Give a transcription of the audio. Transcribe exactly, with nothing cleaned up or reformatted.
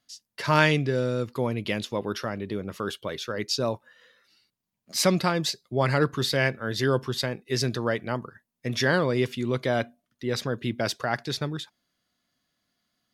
kind of going against what we're trying to do in the first place, right? So sometimes one hundred percent or zero percent isn't the right number. And generally, if you look at the S M R P best practice numbers,